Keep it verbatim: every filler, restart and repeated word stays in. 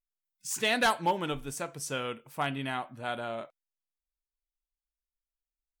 standout moment of this episode, finding out that uh,